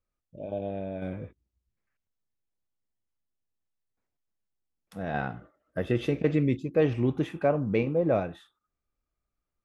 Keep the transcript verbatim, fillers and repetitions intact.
É, é. A gente tem que admitir que as lutas ficaram bem melhores.